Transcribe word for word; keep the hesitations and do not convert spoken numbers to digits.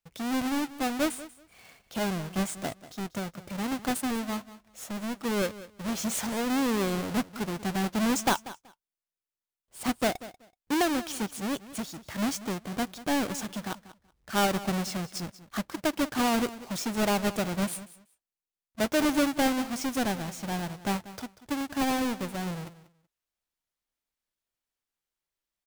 お気に入りの一本です。今日のゲスト、キートーク寺中さんがすごく美味しそうにロックでいただいてました。さて、今の季節にぜひ試していただきたいお酒が香るこの焼酎、白竹香る星空ボトルです。ボトル全体の星空があしらわれたとっても可愛いデザイン